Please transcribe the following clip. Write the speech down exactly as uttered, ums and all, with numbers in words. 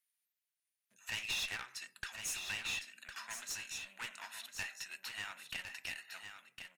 They shouted consolation and promises and went off back to the town and get it to get it down again.